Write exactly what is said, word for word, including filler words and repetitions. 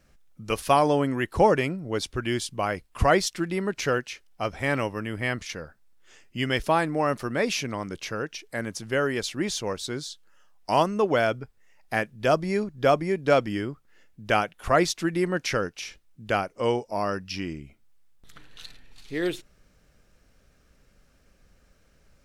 The following recording was produced by Christ Redeemer Church of Hanover, New Hampshire. You may find more information on the church and its various resources on the web at w w w dot christ redeemer church dot org. Here's